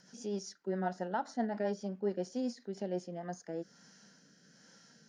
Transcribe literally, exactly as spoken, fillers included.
siis, kui ma seal lapsena käisin, kui ka siis, kui seal esinemas käisin.